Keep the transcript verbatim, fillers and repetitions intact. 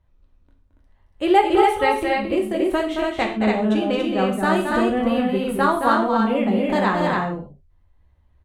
Electrostatic disinfection ટેકનોલોજીને વ્યવસાયિક ધોરણે વિકસાવવાનો નિર્ણય કરાયો.